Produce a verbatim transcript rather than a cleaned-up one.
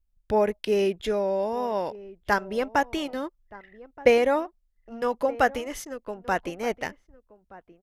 porque yo también patino, pero no con patines, sino con patineta.